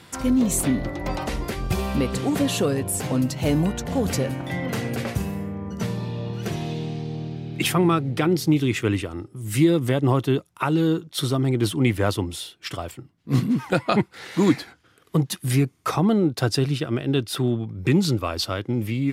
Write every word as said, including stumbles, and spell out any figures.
Genießen mit Uwe Schulz und Helmut Gothe. Ich fange mal ganz niedrigschwellig an. Wir werden heute alle Zusammenhänge des Universums streifen. Gut. Und wir kommen tatsächlich am Ende zu Binsenweisheiten wie: